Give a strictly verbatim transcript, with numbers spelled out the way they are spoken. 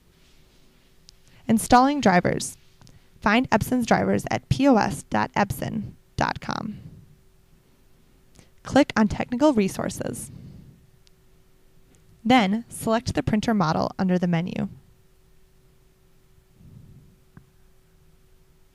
Installing drivers. Find Epson's drivers at p o s dot epson dot com. Click on Technical Resources. Then, select the printer model under the menu.